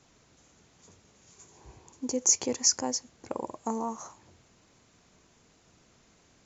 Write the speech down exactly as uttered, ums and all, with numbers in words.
детские рассказы про аллаха